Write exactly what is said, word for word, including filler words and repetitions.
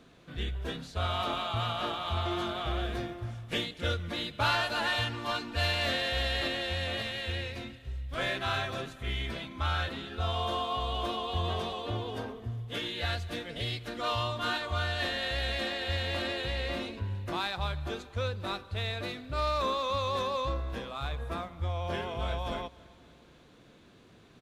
Deep inside, he took me by the hand one day when I was feeling mighty low. He asked if he could go my way. My heart just could not tell him no till I found God.